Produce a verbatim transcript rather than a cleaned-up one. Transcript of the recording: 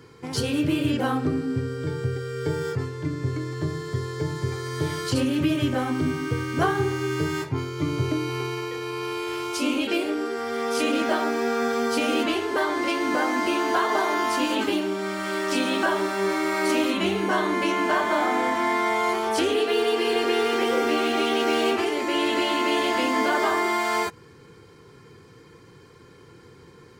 Chitty bitty bum, chitty bitty bum, bum. Chitty bim, chitty bum, chitty bim bum, bim bum, bim bum bum. Chitty bim, chitty bum, chitty bim bum, bim bum bum. Chitty bitty bitty bitty bitty bitty bitty bitty bitty bitty bitty bim bum bum.